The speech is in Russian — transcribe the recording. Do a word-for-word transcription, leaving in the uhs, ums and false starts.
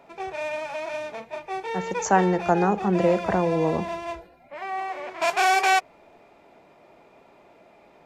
Официальный канал Андрея Караулова.